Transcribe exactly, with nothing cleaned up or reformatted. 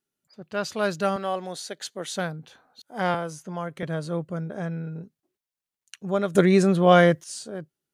So Tesla is down almost six percent as the market has opened. And one of the reasons why it's it